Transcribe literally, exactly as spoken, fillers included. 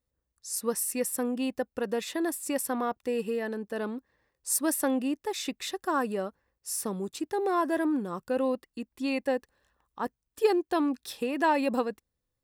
स्वस्य सङ्गीतप्रदर्शनस्य समाप्तेः अनन्तरं स्वसङ्गीतशिक्षकाय समुचितं आदरं नाकरोत् इत्येतत् अत्यन्तं खेदाय भवति।